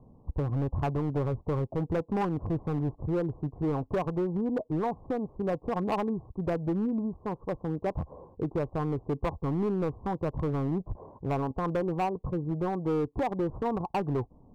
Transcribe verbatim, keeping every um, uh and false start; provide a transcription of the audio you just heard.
permettra donc de restaurer complètement une friche industrielle située en cœur de ville, l'ancienne filature Norlis qui date de mille huit cent soixante-quatre et qui a fermé ses portes en mille neuf cent quatre-vingt-huit. Valentin Belleval, président de Cœur de Flandre Agglo.